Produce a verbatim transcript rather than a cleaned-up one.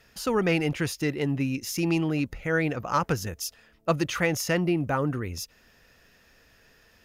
also remain interested in the seemingly pairing of opposites, of the transcending boundaries.